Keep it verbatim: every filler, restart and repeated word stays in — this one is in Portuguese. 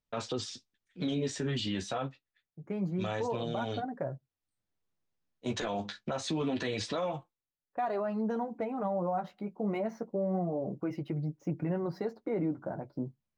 Faço as mini cirurgias, sabe? Entendi. Mas Pô, não. bacana, cara. Então, na sua não tem isso, não? Cara, eu ainda não tenho, não. Eu acho que começa com, com esse tipo de disciplina no sexto período, cara, aqui.